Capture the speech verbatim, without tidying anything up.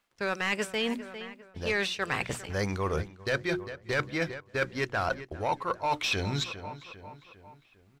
through a magazine, here's your magazine. They can go to w w w dot walker auctions